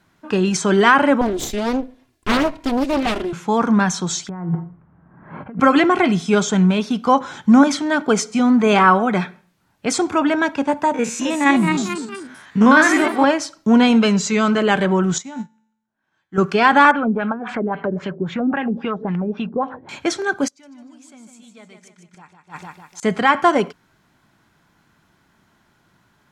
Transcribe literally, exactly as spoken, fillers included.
que hizo la revolución ha obtenido la reforma social. El problema religioso en México no es una cuestión de ahora, es un problema que data de cien años. No ha sido, pues, una invención de la revolución. Lo que ha dado en llamarse la persecución religiosa en México es una cuestión muy sencilla de explicar. Se trata de que